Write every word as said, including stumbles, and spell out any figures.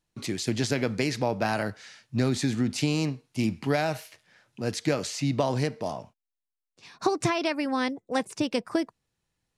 to. So just like a baseball batter knows his routine, deep breath, let's go. See ball, hit ball. Hold tight, everyone. Let's take a quick